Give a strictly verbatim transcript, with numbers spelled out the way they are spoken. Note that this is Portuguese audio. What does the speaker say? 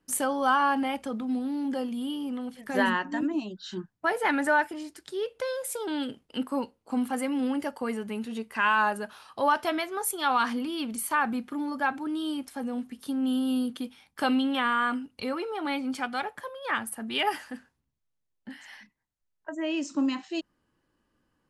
celular, né? Todo mundo ali, não fica junto. Exatamente. Pois é, mas eu acredito que tem sim em co- como fazer muita coisa dentro de casa, ou até mesmo assim ao ar livre, sabe? Ir pra um lugar bonito, fazer um piquenique, caminhar. Eu e minha mãe, a gente adora caminhar, sabia? Fazer isso com minha filha.